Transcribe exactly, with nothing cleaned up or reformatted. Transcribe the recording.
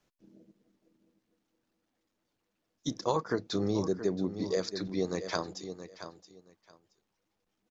It occurred to me that there would have to be an accounting.